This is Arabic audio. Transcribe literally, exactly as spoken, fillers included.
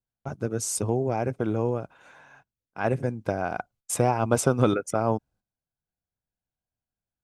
واحدة بس، هو عارف اللي هو، عارف انت، ساعة مثلا ولا ساعة.